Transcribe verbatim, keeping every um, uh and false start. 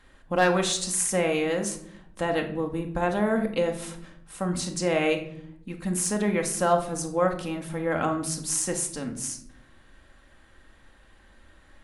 What I wish to say is that it will be better if, from today, you consider yourself as working for your own subsistence.